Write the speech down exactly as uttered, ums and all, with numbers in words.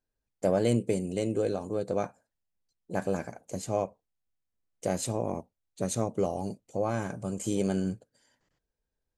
แต่ว่าเล่นเป็นเล่นด้วยร้องด้วยแต่ว่าหลักๆอ่ะจะชอบจะชอบจะชอบร้องเพราะว่าบางทีมัน